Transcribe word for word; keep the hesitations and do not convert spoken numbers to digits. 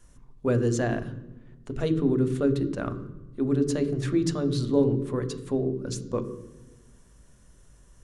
Where there's air, the paper would have floated down. It would have taken three times as long for it to fall as the book.